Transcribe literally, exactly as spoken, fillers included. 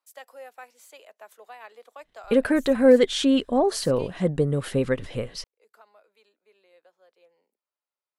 It occurred to her that she also had been no favorite of his.